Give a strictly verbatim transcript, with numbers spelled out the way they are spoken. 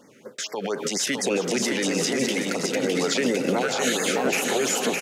чтобы действительно выделили деньги, которые вложили на устройство